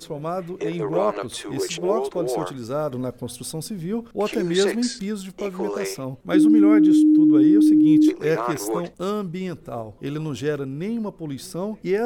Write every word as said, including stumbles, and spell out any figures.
transformado em blocos. Esses blocos podem ser utilizados na construção civil ou até mesmo em pisos de pavimentação. Mas o melhor disso tudo aí é o seguinte, é a questão ambiental. Ele não gera nenhuma poluição e é